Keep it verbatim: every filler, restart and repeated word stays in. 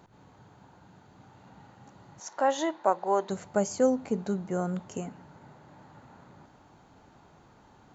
скажи погоду в поселке дубенки